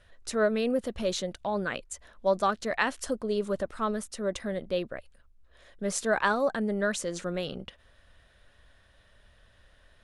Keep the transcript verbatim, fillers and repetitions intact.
to remain with the patient all night, while Doctor F took leave with a promise to return at daybreak. Mister L and the nurses remained.